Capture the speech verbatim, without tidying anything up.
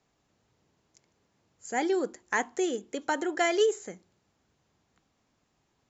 салют а ты ты подруга алисы